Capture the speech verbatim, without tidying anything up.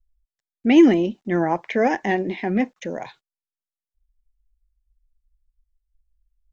Mainly Neuroptera and Hemiptera.